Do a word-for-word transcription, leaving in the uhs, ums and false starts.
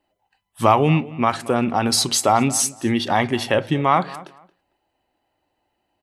Warum macht dann eine Substanz, die mich eigentlich happy macht,